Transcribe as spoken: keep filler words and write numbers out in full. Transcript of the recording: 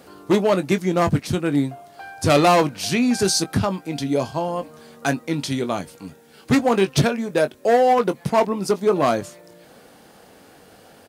We want to give you an opportunity to allow Jesus to come into your heart and into your life. We want to tell you that all the problems of your life,